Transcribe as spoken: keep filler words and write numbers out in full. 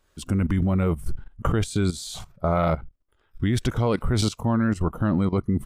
is going to be one of Chris's, uh, we used to call it Chris's Corners. We're currently looking